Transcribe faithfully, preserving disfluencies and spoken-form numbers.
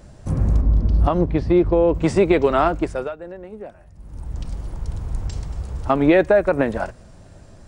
हम किसी को किसी के गुनाह की सजा देने नहीं जा रहे हैं, हम ये तय करने जा रहे हैं